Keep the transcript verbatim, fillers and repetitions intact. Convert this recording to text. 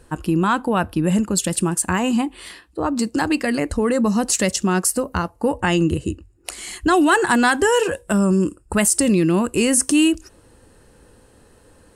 आपकी माँ को, आपकी बहन को स्ट्रेच मार्क्स आए हैं तो आप जितना भी कर ले थोड़े बहुत स्ट्रेच मार्क्स तो आपको आएंगे ही. Now one another question you know is कि